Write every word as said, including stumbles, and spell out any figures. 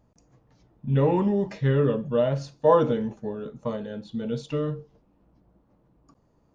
No one will care a brass farthing for it, Finance Minister.